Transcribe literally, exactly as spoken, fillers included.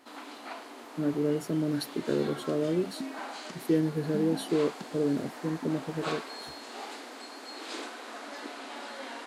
La naturaleza monástica de los abades hacía necesaria su ordenación como sacerdotes.